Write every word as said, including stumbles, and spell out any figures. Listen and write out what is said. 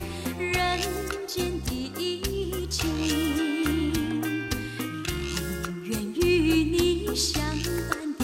人间的情，永远与你相伴。